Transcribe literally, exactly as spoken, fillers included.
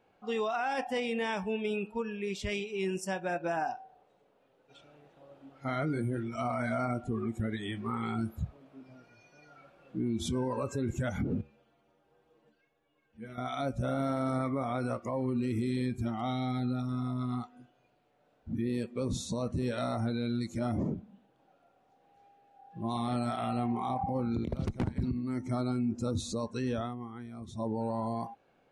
وآتيناه من كل شيء سببا. هذه الآيات الكريمات من سورة الكهف جاءتا بعد قوله تعالى في قصة أهل الكهف قال ألم أقل لك إنك لن تستطيع معي صبرا